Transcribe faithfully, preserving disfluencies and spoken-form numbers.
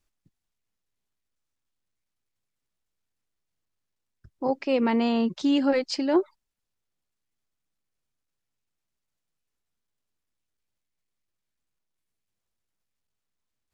ওকে, মানে কি হয়েছিল?